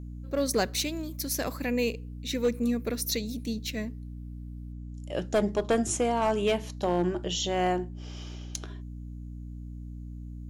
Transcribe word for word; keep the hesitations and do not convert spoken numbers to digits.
pro zlepšení, co se ochrany životního prostředí týče? Ten potenciál je v tom, že